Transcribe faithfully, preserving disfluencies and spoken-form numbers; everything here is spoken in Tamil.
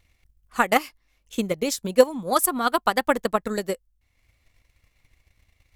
அட, இந்த டிஷ் மிகவும் மோசமாக பதப்படுத்தப்பட்டுள்ளது.